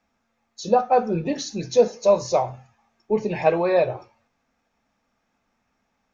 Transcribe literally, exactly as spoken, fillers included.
Ttlaqaben deg-s nettat d taḍsa, ur tenḥerwa ara.